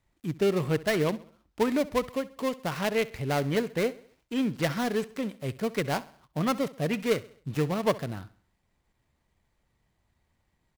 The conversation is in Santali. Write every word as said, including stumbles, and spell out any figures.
ᱤᱛᱟᱹ ᱨᱚᱦᱚᱭ ᱛᱟᱭᱚᱢ ᱯᱳᱭᱞᱳ ᱯᱚᱴᱠᱚᱡ ᱠᱚ ᱥᱟᱦᱟᱨᱮ ᱴᱷᱮᱞᱟᱣ ᱧᱮᱞᱛᱮ ᱤᱧ ᱡᱟᱦᱟᱸ ᱨᱟᱹᱥᱠᱟᱹᱧ ᱟᱹᱭᱠᱟᱹᱣ ᱠᱮᱫᱟ ᱚᱱᱟ ᱫᱚ ᱥᱟᱹᱨᱤᱜᱮ ᱡᱚᱵᱟᱵ ᱟᱠᱟᱱᱟ।